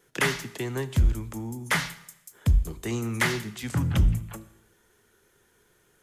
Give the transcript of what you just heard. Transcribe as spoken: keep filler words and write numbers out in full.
Preto e pena de urubu, não tenho medo de voodoo.